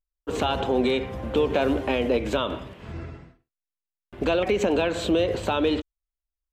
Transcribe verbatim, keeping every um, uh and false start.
साथ होंगे दो टर्म एंड एग्जाम। गलवाटी संघर्ष में शामिल